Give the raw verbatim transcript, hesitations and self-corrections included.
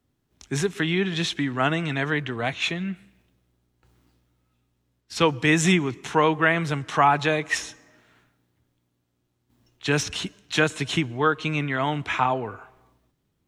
Is it for you to just be running in every direction? So busy with programs and projects just, keep, just to keep working in your own power?